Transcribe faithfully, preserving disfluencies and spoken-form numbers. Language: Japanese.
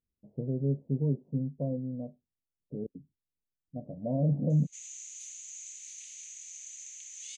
それですごい心配になって、なんか周りの